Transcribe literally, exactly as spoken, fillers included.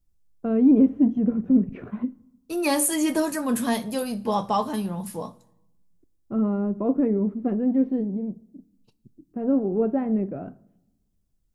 呃，一年四季都这么穿。一年四季都这么穿，就是薄薄款羽绒服。呃，薄款羽绒服，反正就是你，反正我我在那个